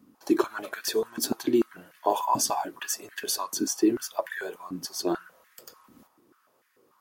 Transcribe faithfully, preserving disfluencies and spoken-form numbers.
die Kommunikation mit Satelliten auch außerhalb des Intelsat-Systems abgehört worden zu sein.